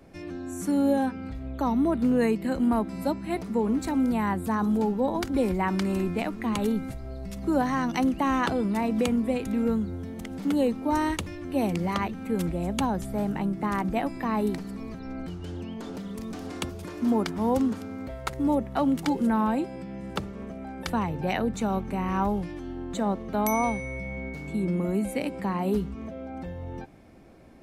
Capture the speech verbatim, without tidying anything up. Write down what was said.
Xưa, có một người thợ mộc dốc hết vốn trong nhà ra mua gỗ để làm nghề đẽo cày. Cửa hàng anh ta ở ngay bên vệ đường. Người qua, kẻ lại thường ghé vào xem anh ta đẽo cày. Một hôm, một ông cụ nói: phải đẽo cho cao, cho to thì mới dễ cày.